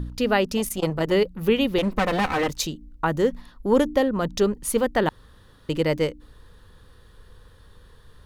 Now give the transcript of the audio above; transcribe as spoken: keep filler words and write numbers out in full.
Conjunctivitis என்பது விழி வெண்படல அழற்சி, அது உறுத்தல் மற்றும் சிவத்தல் ஆகிறது.